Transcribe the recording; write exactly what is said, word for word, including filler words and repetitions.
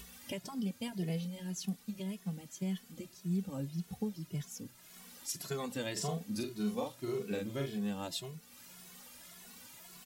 Qu'attendent les pères de la génération Y en matière d'équilibre vie pro, vie perso ? C'est très intéressant de, de voir que la nouvelle génération